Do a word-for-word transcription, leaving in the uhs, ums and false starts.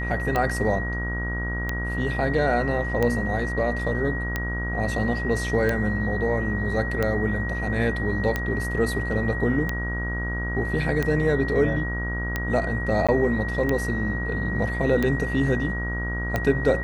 حاجتين عكس بعض. في حاجة انا خلاص انا عايز بقى اتخرج عشان اخلص شوية من موضوع المذاكرة والامتحانات والضغط والسترس والكلام ده كله. وفي حاجة تانية بتقولي تمام. لا، انت اول ما تخلص ال- المرحلة اللي انت فيها دي هتبدأ